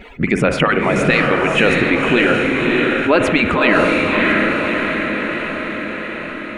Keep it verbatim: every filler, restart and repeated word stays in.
because I started my statement with just to be clear. Let's be clear.